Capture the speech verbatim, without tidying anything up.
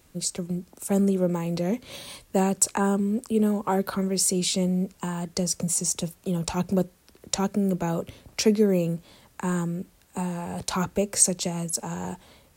Just a friendly reminder that, um, you know, our conversation uh, does consist of, you know, talking about talking about triggering um, uh, topics such as, uh,